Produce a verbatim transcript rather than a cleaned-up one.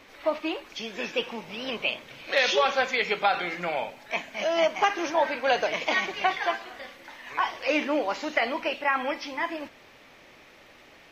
Poftim? cincizeci de cuvinte. E, și... Poate să fie și patruzeci și nouă. patruzeci și nouă virgulă doi. Ei, nu, o sută nu, că e prea mult și n-avem